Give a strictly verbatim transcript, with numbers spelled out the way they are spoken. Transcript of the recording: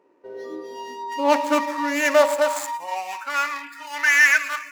What a dream has spoken to me in the